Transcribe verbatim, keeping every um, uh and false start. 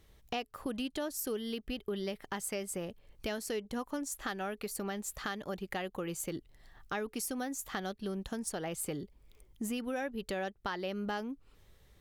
এক খোদিত চোল লিপিত উল্লেখ আছে যে তেওঁ চৈধ্যখন স্থানৰ কিছুমান স্থান অধিকাৰ কৰিছিল আৰু কিছুমান স্থানত লুণ্ঠন চলাইছিল, যিবোৰৰ ভিতৰত পালেমবাং